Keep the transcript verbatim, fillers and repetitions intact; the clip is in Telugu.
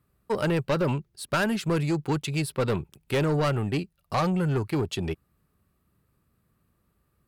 అనే పదం స్పానిష్ మరియు పోర్చుగీస్ పదం కెనోవా నుండి ఆంగ్లంలోకి వచ్చింది.